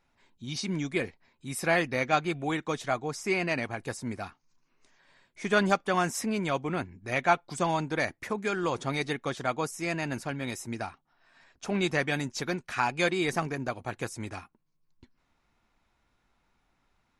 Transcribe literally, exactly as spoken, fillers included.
이십육 일 이스라엘 내각이 모일 것이라고 씨엔엔에 밝혔습니다. 휴전협정안 승인 여부는 내각 구성원들의 표결로 정해질 것이라고 씨엔엔은 설명했습니다. 총리 대변인 측은 가결이 예상된다고 밝혔습니다.